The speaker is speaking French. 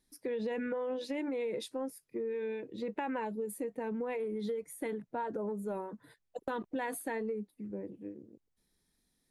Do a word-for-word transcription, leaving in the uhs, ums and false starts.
ce que j'aime manger, mais je pense que j'ai pas ma recette à moi et j'excelle pas dans un, dans un plat salé, tu vois. je-